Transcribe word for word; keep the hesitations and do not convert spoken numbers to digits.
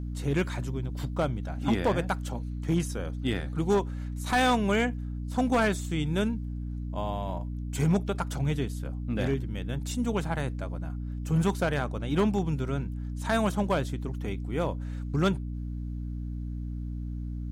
죄를 가지고 있는 국가입니다. 형법에 예. 딱 돼 있어요. 예. 그리고 사형을 선고할 수 있는 어, 죄목도 딱 정해져 있어요. 네. 예를 들면은 친족을 살해했다거나 존속 살해하거나 이런 부분들은 사형을 선고할 수 있도록 돼 있고요. 물론